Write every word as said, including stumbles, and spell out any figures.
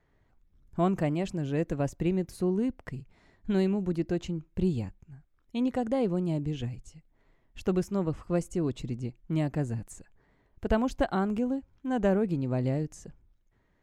Он, конечно же, это воспримет с улыбкой, но ему будет очень приятно. И никогда его не обижайте, чтобы снова в хвосте очереди не оказаться. Потому что ангелы на дороге не валяются.